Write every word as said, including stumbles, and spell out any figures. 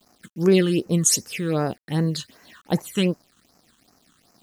really insecure. And I think